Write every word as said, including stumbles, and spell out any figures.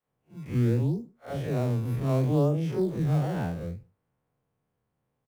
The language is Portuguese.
viu, no final do ano já era.